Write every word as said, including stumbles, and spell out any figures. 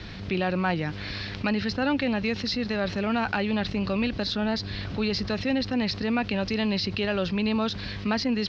Pilar Maya. Manifestaron que en la diócesis de Barcelona hay unas cinco mil personas cuya situación es tan extrema que no tienen ni siquiera los mínimos más indispensables